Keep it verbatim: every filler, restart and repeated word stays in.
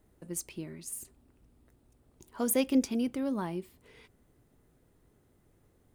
of his peers. Jose continued through life